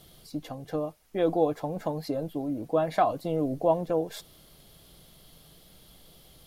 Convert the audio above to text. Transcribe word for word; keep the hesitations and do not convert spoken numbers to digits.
骑乘车，越过重重险阻与关哨，进入光州市。